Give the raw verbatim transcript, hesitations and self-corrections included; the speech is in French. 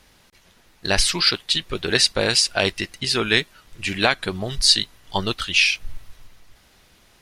La souche type de l'espèce a été isolée du lac Mondsee en Autriche.